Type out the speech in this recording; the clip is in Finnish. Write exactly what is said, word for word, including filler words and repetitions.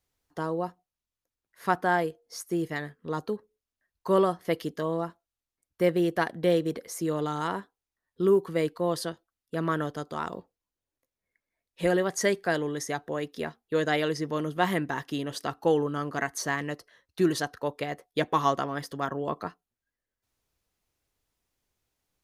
taua, Fatai Stephen Latu, Kolo Fekitoa, Tevita David Siolaa, Luke Veikoso ja Mano Totau. He olivat seikkailullisia poikia, joita ei olisi voinut vähempää kiinnostaa koulun ankarat säännöt, tylsät kokeet ja pahalta maistuva ruoka.